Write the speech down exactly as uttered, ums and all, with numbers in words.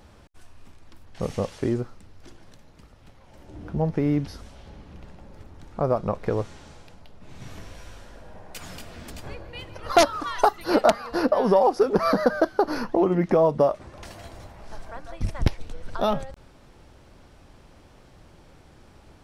That's not Fever. Come on, Phoebes. How did that not kill her? That was awesome! I would have recalled that. Ah.